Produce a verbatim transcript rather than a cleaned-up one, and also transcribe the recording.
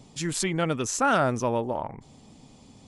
You see none of the signs all along.